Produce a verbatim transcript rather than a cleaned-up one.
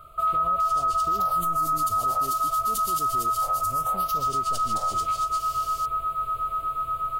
চাঁদ তার শেষ দিনগুলি ভারতের উত্তরপ্রদেশের ঝাঁসি শহরে কাটিয়েছিলেন।